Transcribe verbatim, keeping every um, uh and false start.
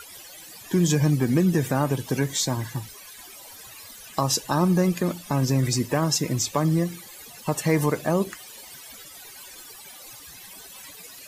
toen ze hun beminde vader terugzagen. Als aandenken aan zijn visitatie in Spanje had hij voor elk